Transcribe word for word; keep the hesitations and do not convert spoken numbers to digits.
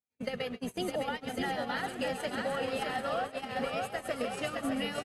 de veinticinco años nada más, que es el goleador de esta selección.